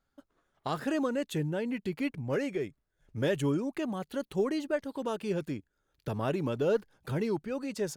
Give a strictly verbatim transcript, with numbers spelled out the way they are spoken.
આખરે મને ચેન્નઈની ટિકિટ મળી ગઈ. મેં જોયું કે માત્ર થોડી જ બેઠકો બાકી હતી. તમારી મદદ ઘણી ઉપયોગી છે, સર.